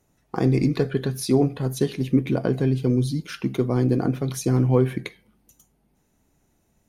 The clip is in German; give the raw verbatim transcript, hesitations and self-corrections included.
Eine Interpretation tatsächlich mittelalterlicher Musikstücke war in den Anfangsjahren häufig.